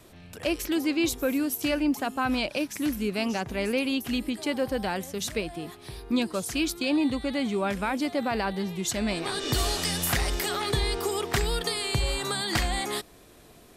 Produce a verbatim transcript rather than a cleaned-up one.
Ekskluzivisht për ju sjellim sa pamje ekskluzive nga traileri i klipit që do të dalë së shpejti. Njëkohësisht jeni duke dëgjuar vargjet e baladës Dyshemeja.